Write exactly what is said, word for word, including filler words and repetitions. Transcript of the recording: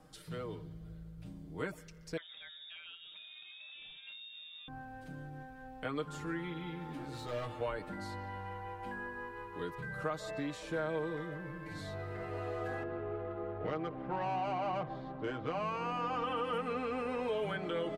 Filled with t and the trees are white with crusty shells. When the frost is on the window